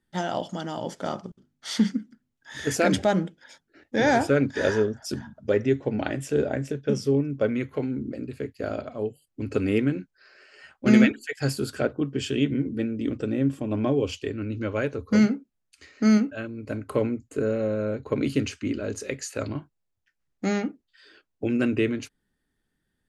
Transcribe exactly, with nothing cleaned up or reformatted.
Teil auch meiner Aufgabe. Ganz Interessant. spannend. Ja, Interessant. Also zu, bei dir kommen Einzel, Einzelpersonen, bei mir kommen im Endeffekt ja auch Unternehmen. Und im mhm. Endeffekt hast du es gerade gut beschrieben, wenn die Unternehmen vor einer Mauer stehen und nicht mehr weiterkommen, Mhm. Mhm. ähm, dann kommt, äh, komme ich ins Spiel als Externer, Mhm. um dann dementsprechend